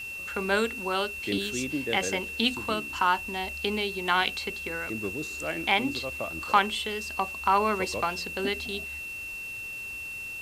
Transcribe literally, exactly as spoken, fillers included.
promote world peace as an equal partner in a united Europe, and conscious of our responsibility